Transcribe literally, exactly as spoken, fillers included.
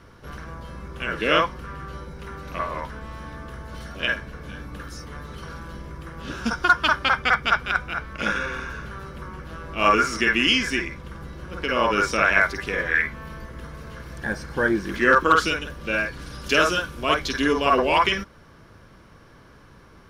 There we go. Uh-oh. Yeah. Oh, this is gonna be easy. Look at all this I have to carry. That's crazy. If you're a person that doesn't like to do a lot of walking,